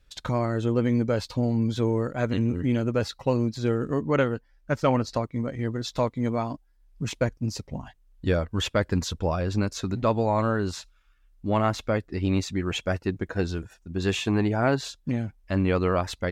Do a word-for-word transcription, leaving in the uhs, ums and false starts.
cars or living the best homes or having, you know, the best clothes or, or whatever. That's not what it's talking about here, but it's talking about respect and supply. Yeah, respect and supply, isn't it? So the double honor is one aspect that he needs to be respected because of the position that he has. Yeah. And the other aspect